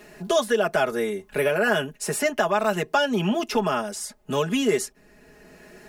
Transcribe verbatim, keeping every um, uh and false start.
dos de la tarde. Regalarán sesenta barras de pan y mucho más. No olvides,